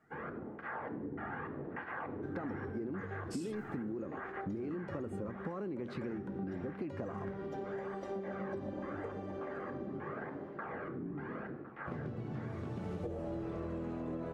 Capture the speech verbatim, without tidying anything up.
தமிழ் எனும் இணையத்தின் மூலம் மேலும் பல சிறப்பான நிகழ்ச்சிகளை நீங்கள் கேட்கலாம்.